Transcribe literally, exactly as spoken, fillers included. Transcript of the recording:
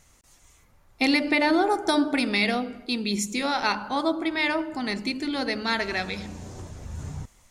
El emperador Otón I invistió a Odo I con el título de margrave.